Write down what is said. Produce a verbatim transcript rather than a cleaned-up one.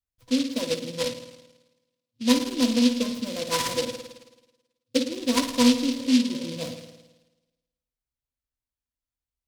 ठीक करेगी वो। मन ही मन में सोचने लगा, अरे इतनी रात कौन सी थी होती है।